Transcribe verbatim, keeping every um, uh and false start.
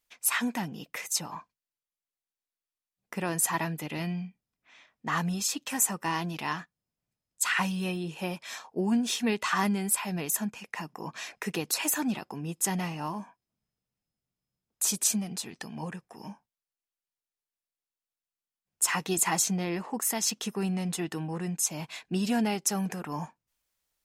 상당히 크죠. 그런 사람들은 남이 시켜서가 아니라 자의에 의해 온 힘을 다하는 삶을 선택하고 그게 최선이라고 믿잖아요. 지치는 줄도 모르고. 자기 자신을 혹사시키고 있는 줄도 모른 채 미련할 정도로